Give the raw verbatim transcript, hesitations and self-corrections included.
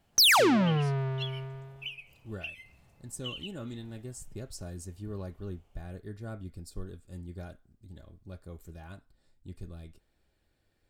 Right. And so, you know, I mean, and I guess the upside is if you were like really bad at your job, you can sort of, and you got, you know, let go for that, you could like